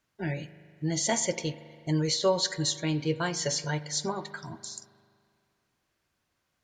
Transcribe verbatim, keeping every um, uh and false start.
All right. Necessity in resource-constrained devices like smart cards.